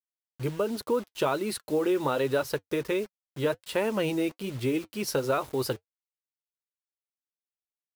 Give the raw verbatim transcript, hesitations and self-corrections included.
Gibbons को चालीस कोड़े मारे जा सकते थे या छह महीने की जेल की सजा हो सकती।